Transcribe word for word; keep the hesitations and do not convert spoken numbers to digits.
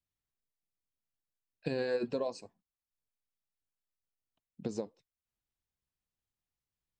آه، دراسة. بالظبط.